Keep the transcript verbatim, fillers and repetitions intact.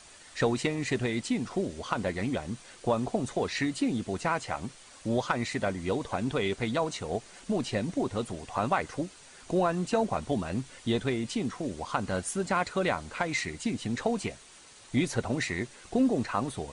首先是对进出武汉的人员管控措施进一步加强。武汉市的旅游团队被要求目前不得组团外出。公安交管部门也对进出武汉的私家车辆开始进行抽检。与此同时，公共场所